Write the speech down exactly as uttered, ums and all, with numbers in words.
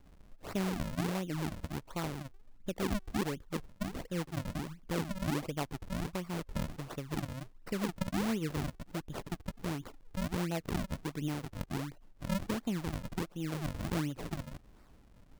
saying more than was required, but they repeated with deep urgency their views about the evil high priestess of Rome, so his warriors were to take a strict point, even likely to deny the king, secondly, taking away his own